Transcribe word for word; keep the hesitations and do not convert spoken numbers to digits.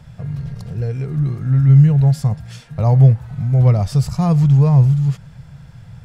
le, le, le, le mur d'enceinte. Alors bon, bon voilà, ça sera à vous de voir, à vous de vous